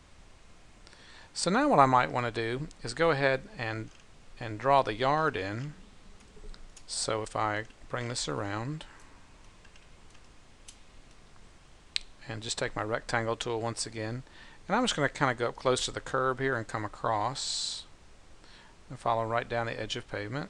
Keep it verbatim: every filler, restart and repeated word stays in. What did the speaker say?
So now what I might want to do is go ahead and and draw the yard in. So if I bring this around and just take my rectangle tool once again, and I'm just going to kind of go up close to the curb here and come across and follow right down the edge of pavement.